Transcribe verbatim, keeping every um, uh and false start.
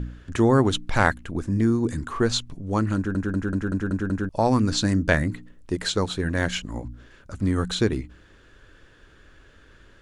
The drawer was packed with new and crisp one hundred, all in the same bank, the Excelsior National of New York City.